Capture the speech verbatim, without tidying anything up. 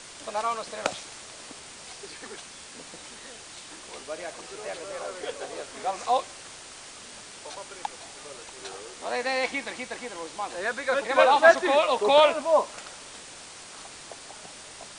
naravno strelaš. Barija kako se tebe dela. Au! Daj, daj, hitro, hitro, hitro, zmanj. Treba da omaš okol, okol.